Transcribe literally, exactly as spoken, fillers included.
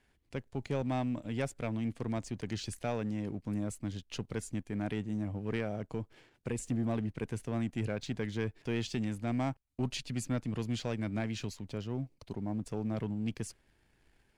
Tak pokiaľ mám ja správnu informáciu, tak ešte stále nie je úplne jasné, že čo presne tie nariadenia hovoria a ako presne by mali byť pretestovaní tí hráči, takže to je ešte neznáma. Určite by sme nad tým rozmýšľali nad najvyššou súťažou, ktorú máme celonárodnú N I K E S.